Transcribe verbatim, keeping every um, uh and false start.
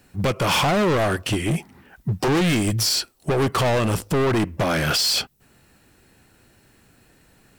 But the hierarchy breeds what we call an authority bias.